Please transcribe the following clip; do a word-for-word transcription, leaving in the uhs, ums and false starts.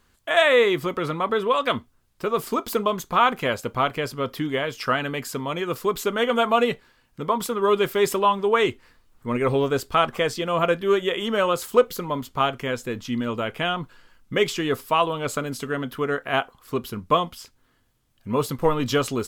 Hey, flippers and bumpers, welcome to the Flips and Bumps podcast, a podcast about two guys trying to make some money, the flips that make them that money, and the bumps in the road they face along the way. If you want to get a hold of this podcast, you know how to do it. You email us, flipsandbumpspodcast at gmail dot com. Make sure you're following us on Instagram and Twitter at Flips and Bumps. And most importantly, just listen.